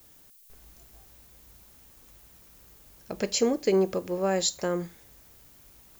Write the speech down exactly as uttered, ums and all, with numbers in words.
а почему ты не побываешь там